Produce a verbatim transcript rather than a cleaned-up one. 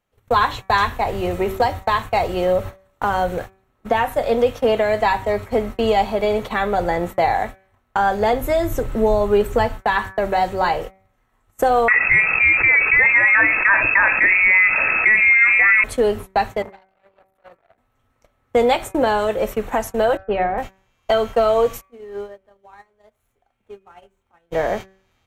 flash back at you, reflect back at you, um, that's an indicator that there could be a hidden camera lens there. Uh, lenses will reflect back the red light. So to expect it. The next mode, if you press mode here, it'll go to the wireless device finder.